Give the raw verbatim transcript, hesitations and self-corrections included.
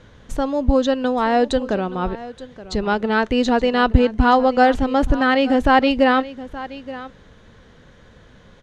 समूह भोजनનું આયોજન કરવામાં આવ્યું, જેમાં જ્ઞાતિ જાતિના ભેદભાવ વગર સમસ્ત નારી ઘસારી ગ્રામ